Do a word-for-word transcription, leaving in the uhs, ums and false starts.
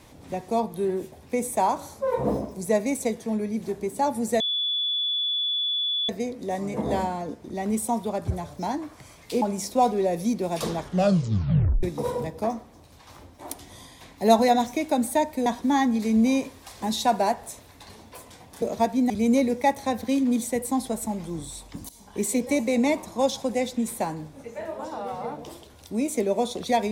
d'accord, de Pessah. Vous avez, celles qui ont le livre de Pessah, vous avez la, la, la naissance de Rabbi Nachman et l'histoire de la vie de Rabbi Nachman, le livre, d'accord. Alors, il y a marqué comme ça que Nachman, il est né un Shabbat. Rabbi il est né le quatre avril mille sept cent soixante-douze. Et c'était Bémet Rosh Chodesh Nissan. Oui, c'est le Rosh, j'y arrive.